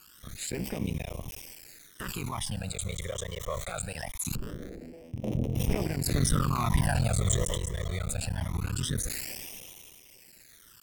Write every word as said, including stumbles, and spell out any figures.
Szybko minęło. Takie właśnie będziesz mieć wrażenie po każdej lekcji. Program sponsorowała piekarnia Zubrzyckiej, znajdująca się na rogu Radziszewskiej.